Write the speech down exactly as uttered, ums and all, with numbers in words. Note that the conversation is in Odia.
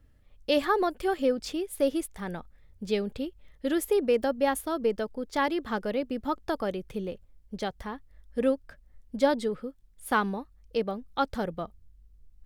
ଏହା ମଧ୍ୟ ହେଉଛି ସେହି ସ୍ଥାନ, ଯେଉଁଠି ଋଷି ବେଦବ୍ୟାସ ବେଦକୁ ଚାରି ଭାଗରେ ବିଭକ୍ତ କରିଥିଲେ, ଯଥା ଋକ୍, ଯଜୁଃ, ସାମ ଏବଂ ଅଥର୍ବ ।